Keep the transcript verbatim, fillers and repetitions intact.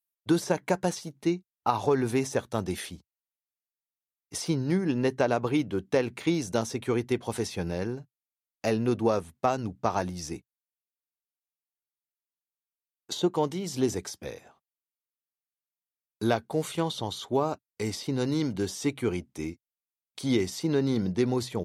de sa capacité à relever certains défis. Si nul n'est à l'abri de telles crises d'insécurité professionnelle, elles ne doivent pas nous paralyser. Ce qu'en disent les experts. La confiance en soi est synonyme de sécurité, qui est synonyme d'émotion